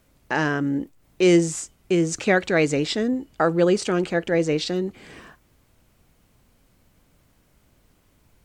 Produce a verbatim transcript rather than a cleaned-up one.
um, is is characterization, our really strong characterization.